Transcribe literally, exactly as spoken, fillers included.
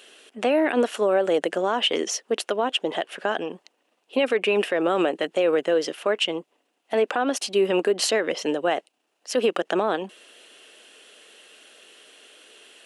There on the floor lay the galoshes, which the watchman had forgotten. He never dreamed for a moment that they were those of Fortune, and they promised to do him good service in the wet, so he put them on.